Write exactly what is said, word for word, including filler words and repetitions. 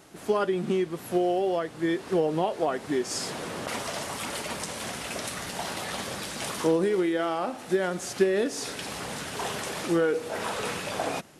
flooding here before like this, well not like this. Well, here we are downstairs. We're at